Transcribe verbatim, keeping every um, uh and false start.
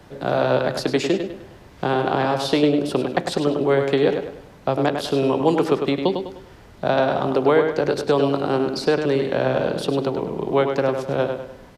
uh, exhibition, and I have seen some excellent work here. I've met some wonderful people, uh, and the work that it's done, and certainly uh, some of the work that I've uh,